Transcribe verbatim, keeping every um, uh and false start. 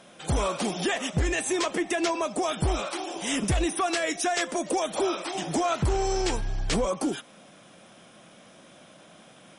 Gwagu, yeah, binesi mapita na magwagu. Ndani sana ichaepo gwagu. Gwagu, gwagu.